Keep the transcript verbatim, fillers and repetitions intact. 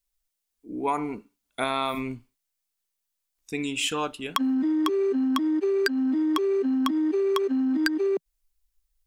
one um, thingy short here.